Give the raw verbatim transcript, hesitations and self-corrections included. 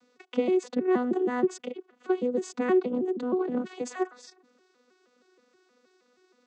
gazed around the landscape, for he was standing in the doorway of his house.